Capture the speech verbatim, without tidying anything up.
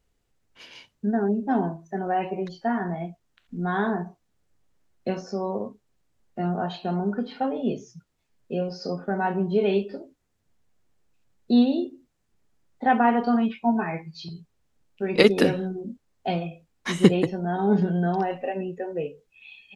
Não, então, você não vai acreditar, né? Mas eu sou, eu acho que eu nunca te falei isso. Eu sou formada em Direito e trabalho atualmente com marketing, porque Eita, eu, é, Direito não, não é para mim também.